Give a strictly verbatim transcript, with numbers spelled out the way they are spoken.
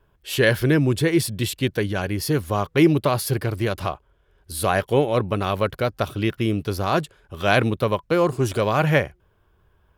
Chef نے مجھے اس dish کی تیاری سے واقعی متاثر کر دیا تھا۔ ذائقوں اور بناوٹ کا تخلیقی امتزاج غیر متوقع اور خوشگوار ہے۔